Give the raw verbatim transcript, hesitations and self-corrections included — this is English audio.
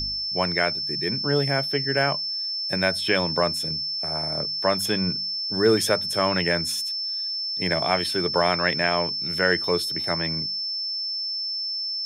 one guy that they didn't really have figured out, and that's Jalen Brunson. Uh, Brunson really set the tone against, you know, obviously LeBron right now, very close to becoming